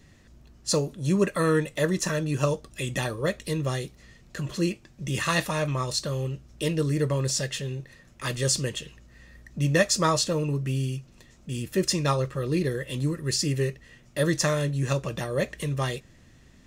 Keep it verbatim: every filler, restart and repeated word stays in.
So you would earn every time you help a direct invite complete the high five milestone in the leader bonus section I just mentioned. The next milestone would be the fifteen dollars per leader, and you would receive it every time you help a direct invite